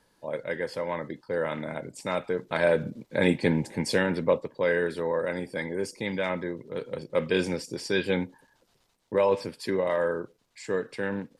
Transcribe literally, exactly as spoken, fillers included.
Well, I, I guess I want to be clear on that. It's not that I had any con- concerns about the players or anything. This came down to a, a business decision relative to our short-term